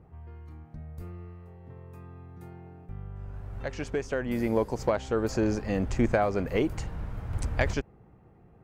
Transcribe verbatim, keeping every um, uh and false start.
Extra Space started using local splash services in two thousand eight. Extra